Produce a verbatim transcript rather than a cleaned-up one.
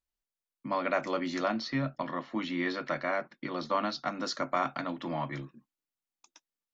Malgrat la vigilància, el refugi és atacat i les dones han d'escapar en automòbil.